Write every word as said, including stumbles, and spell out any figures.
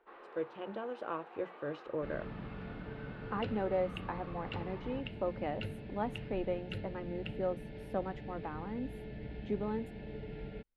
for ten dollars off your first order. I've noticed I have more energy, focus, less cravings, and my mood feels so much more balanced. Jubilance